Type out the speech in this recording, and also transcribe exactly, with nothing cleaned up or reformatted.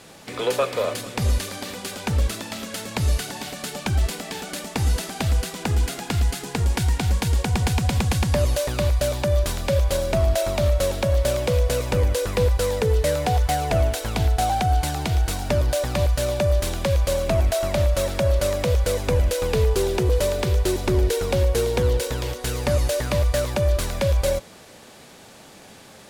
Глубоко.